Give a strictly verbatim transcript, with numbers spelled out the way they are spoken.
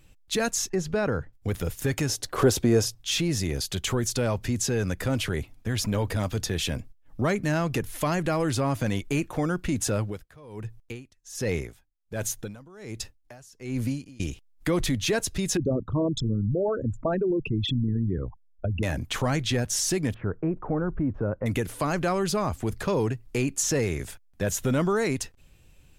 Jets is better. With the thickest, crispiest, cheesiest Detroit-style pizza in the country, there's no competition. Right now, get five dollars off any eight-corner pizza with code eight save. That's the number eight, S A V E. Go to jets pizza dot com to learn more and find a location near you. Again, try Jet's signature eight-corner pizza and get five dollars off with code eight save. That's the number eight,